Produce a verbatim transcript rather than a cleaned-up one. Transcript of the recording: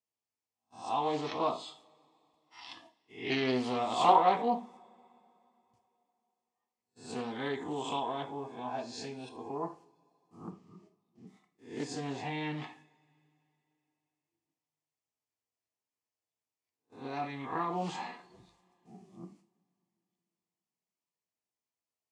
Always a plus. Is uh, assault rifle. This is a very cool assault rifle if y'all hadn't seen this before. It's in his hand without any problems.